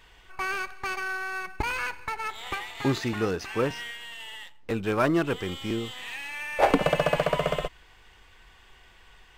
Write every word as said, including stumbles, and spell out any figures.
Un siglo después, el rebaño arrepentido